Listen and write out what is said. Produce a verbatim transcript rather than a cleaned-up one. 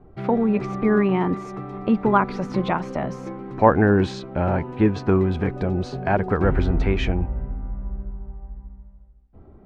fully experience equal access to justice. Partners uh, gives those victims adequate representation